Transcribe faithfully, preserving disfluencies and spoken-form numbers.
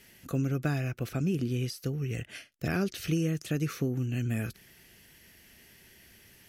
kommer att bära på familjehistorier där allt fler traditioner möts.